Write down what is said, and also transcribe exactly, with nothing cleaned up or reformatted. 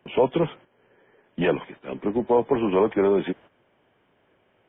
nosotros, y a los que están preocupados por su salud quiero decir